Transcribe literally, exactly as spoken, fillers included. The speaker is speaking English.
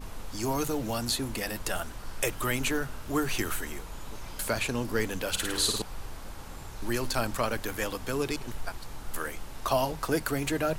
you're the ones who get it done. At Grainger, we're here for you. Professional-grade industrial support. Real-time product availability and delivery. Call click grainger dot